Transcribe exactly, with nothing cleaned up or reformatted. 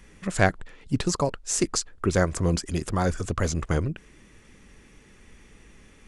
For a fact, it has got six chrysanthemums in its mouth at the present moment."